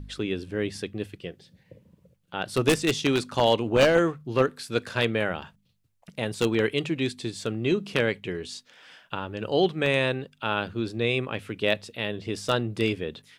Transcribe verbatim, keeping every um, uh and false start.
actually is very significant. Uh, so this issue is called Where Lurks the Chimera? And so we are introduced to some new characters. Um, an old man uh, whose name I forget, and his son David.